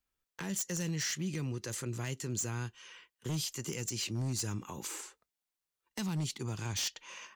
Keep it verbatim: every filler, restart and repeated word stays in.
Als er seine Schwiegermutter von weitem sah, richtete er sich mühsam auf. Er war nicht überrascht,